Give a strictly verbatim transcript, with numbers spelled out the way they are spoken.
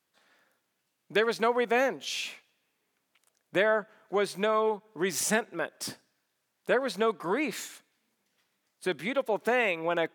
There was no revenge. There was no resentment. There was no grief. It's a beautiful thing when a